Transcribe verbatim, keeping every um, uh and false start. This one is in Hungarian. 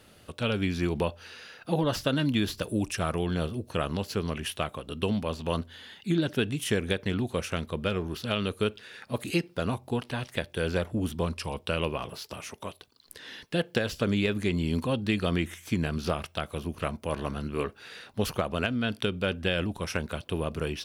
a televízióba, ahol aztán nem győzte ócsárolni az ukrán nacionalistákat a Donbassban, illetve dicsérgetni Lukasenka belorusz elnököt, aki éppen akkor, tehát kétezer-húszban csalta el a választásokat. Tette ezt a mi Jevgenyijünk addig, amíg ki nem zárták az ukrán parlamentből. Moszkvába nem ment többet, de Lukasenkát továbbra is